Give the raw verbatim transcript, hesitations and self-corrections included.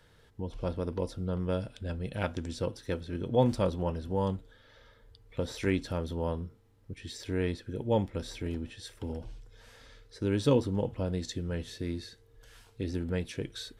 multiplies by the bottom number, and then we add the result together. So we've got one times one is one, plus three times one, which is three. So we've got one plus three, which is four. So the result of multiplying these two matrices is the matrix